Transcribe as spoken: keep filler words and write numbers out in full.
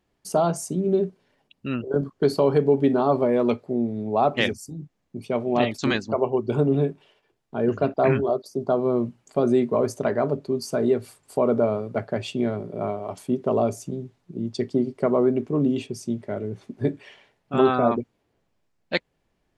assim, né? Hum, Eu lembro que o pessoal rebobinava ela com um lápis, é, assim, enfiava um é lápis isso e mesmo. ficava rodando, né? Aí eu Uhum. catava um lápis, tentava fazer igual, estragava tudo, saía fora da, da caixinha a, a fita lá, assim, e tinha que acabar indo pro lixo, assim, cara. Ah, Mancada.